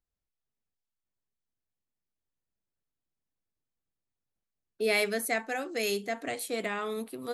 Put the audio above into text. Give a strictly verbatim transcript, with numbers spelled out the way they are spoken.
E aí você aproveita para tirar um que